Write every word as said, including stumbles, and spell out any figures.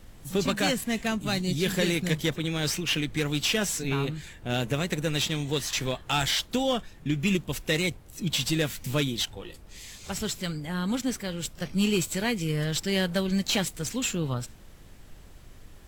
Вы Чудесная пока компания. Ехали, чудесная. Как я понимаю, слушали первый час. Да. И э, давай тогда начнем вот с чего. А что любили повторять учителя в твоей школе? Послушайте, а можно я скажу, что так не лезьте ради, что я довольно часто слушаю вас?